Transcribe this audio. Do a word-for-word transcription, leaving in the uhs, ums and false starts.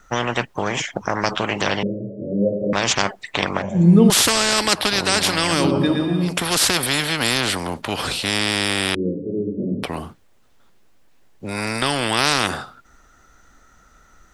Um ano depois, a maturidade é mais rápida, que é mais. Não só é a maturidade, não, é o tempo em que você vive mesmo, porque não há